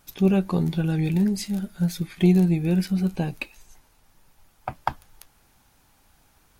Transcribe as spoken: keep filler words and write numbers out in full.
Su postura contra la violencia ha sufrido diversos ataques.